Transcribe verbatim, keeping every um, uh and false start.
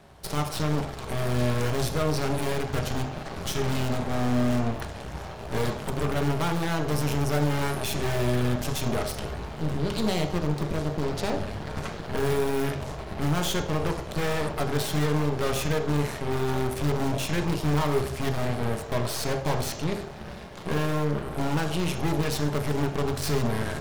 Dostawcą rozwiązań E R P, czyli, czyli oprogramowania do zarządzania przedsiębiorstwem. Mhm. I na jakie rynki produkujecie? Nasze produkty adresujemy do średnich firm, średnich i małych firm w Polsce, polskich. Na dziś głównie są to firmy produkcyjne,